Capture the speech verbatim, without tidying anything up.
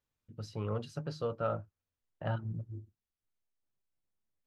Tipo assim, onde essa pessoa tá. É,